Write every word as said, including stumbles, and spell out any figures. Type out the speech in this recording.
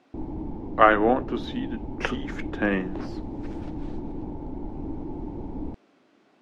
I want to see the chieftains.